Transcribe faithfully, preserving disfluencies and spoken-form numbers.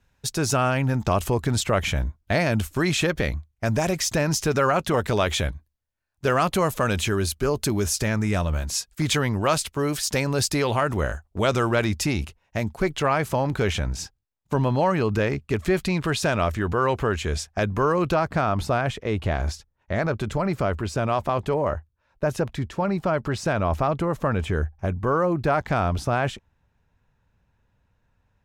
design and thoughtful construction, and free shipping, and that extends to their outdoor collection. Their outdoor furniture is built to withstand the elements, featuring rust-proof stainless steel hardware, weather-ready teak, and quick-dry foam cushions. For Memorial Day, get fifteen percent off your Burrow purchase at burrow.com slash ACAST and up to twenty-five percent off outdoor. That's up to twenty-five percent off outdoor furniture at burrow.com slash